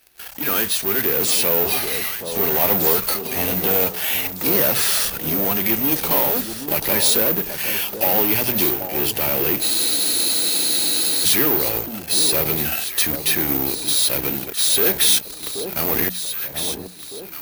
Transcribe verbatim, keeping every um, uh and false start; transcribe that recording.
You know, it's what it is, so it's doing a lot of work, and uh, if you want to give me a call, like I said, all you have to do is dial eight zero seven two two seven six. I want to hear